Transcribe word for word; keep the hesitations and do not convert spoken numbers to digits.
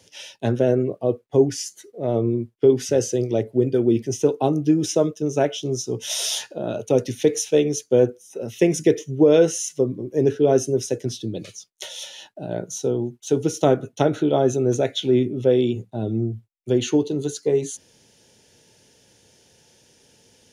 And then a post um, processing like window where you can still undo some transactions or uh, try to fix things, but uh, things get worse in a horizon of seconds to minutes. Uh, so, so this time, time horizon is actually very, um, very short in this case.